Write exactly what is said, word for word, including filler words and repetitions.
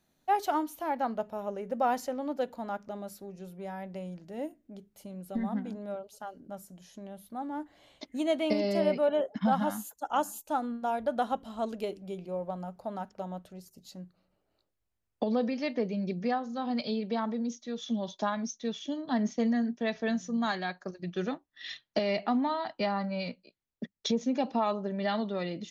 Gerçi Amsterdam da pahalıydı. Barcelona da konaklaması ucuz bir yer değildi gittiğim Hı zaman. hı. Bilmiyorum sen nasıl düşünüyorsun ama yine de İngiltere Ee, böyle hı daha hı. sta- az standarda daha pahalı ge- geliyor bana konaklama turist için. Olabilir dediğin gibi. Biraz da hani Airbnb mi istiyorsun, hostel mi istiyorsun? Hani senin preferansınla alakalı bir durum. Ee, ama yani kesinlikle pahalıdır. Milano da öyleydi.